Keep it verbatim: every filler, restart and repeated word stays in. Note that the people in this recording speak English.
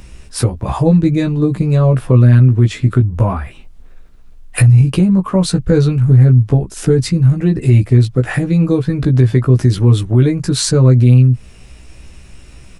So Pahom began looking out for land which he could buy. And he came across a peasant who had bought thirteen hundred acres, but having got into difficulties was willing to sell again.